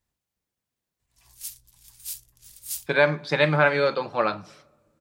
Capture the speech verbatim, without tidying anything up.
Será, será el mejor amigo de Tom Holland.